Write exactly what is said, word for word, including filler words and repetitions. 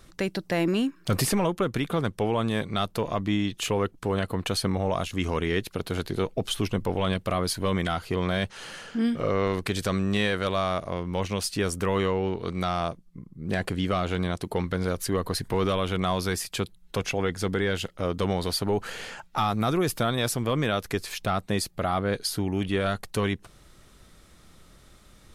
tejto témy. No ty si mala úplne príkladné povolanie na to, aby človek po nejakom čase mohol až vyhorieť, pretože tieto obslužné povolania práve sú veľmi náchylné, hmm. keďže tam nie je veľa možností a zdrojov na nejaké vyváženie, na tú kompenzáciu, ako si povedala, že naozaj si čo to človek zoberie až domov so sebou. A na druhej strane ja som veľmi rád, keď v štátnej správe sú ľudia, ktorí